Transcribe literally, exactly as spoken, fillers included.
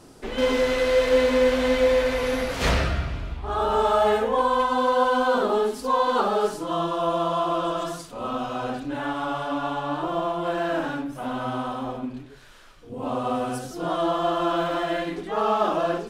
Was blind, but